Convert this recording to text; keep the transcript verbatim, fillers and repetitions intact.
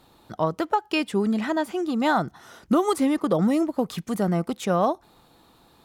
어, 뜻밖의 좋은 일 하나 생기면 너무 재밌고 너무 행복하고 기쁘잖아요. 그쵸?